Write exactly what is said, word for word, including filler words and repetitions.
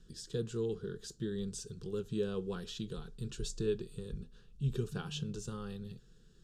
schedule, her experience in Bolivia, why she got interested in eco-fashion design.